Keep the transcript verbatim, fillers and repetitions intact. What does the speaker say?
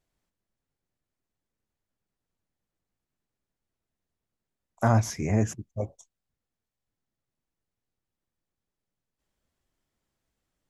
Así es, exacto.